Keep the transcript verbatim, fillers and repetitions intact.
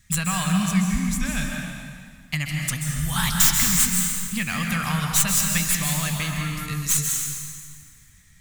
Is that all? And he's like, who's that? And everyone's like, what? Because, you know, they're all obsessed with baseball, and Babe Ruth is